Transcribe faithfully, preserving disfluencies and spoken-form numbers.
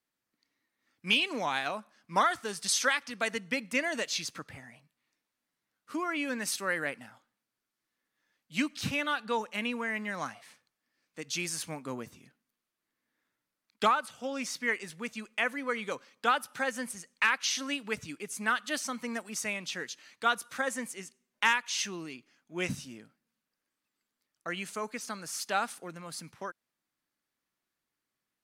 Meanwhile, Martha's distracted by the big dinner that she's preparing. Who are you in this story right now? You cannot go anywhere in your life that Jesus won't go with you. God's Holy Spirit is with you everywhere you go. God's presence is actually with you. It's not just something that we say in church. God's presence is actually with you. Are you focused on the stuff or the most important?